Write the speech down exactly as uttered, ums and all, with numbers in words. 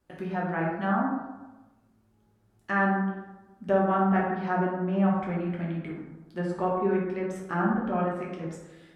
that we have right now and the one that we have in May of twenty twenty-two, the Scorpio eclipse and the Taurus eclipse,